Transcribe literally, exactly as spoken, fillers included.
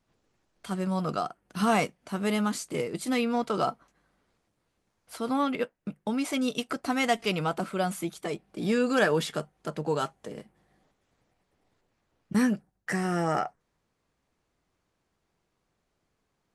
食べ物が、はい、食べれまして、うちの妹が、そのりょお店に行くためだけにまたフランス行きたいっていうぐらい美味しかったとこがあって、なんか、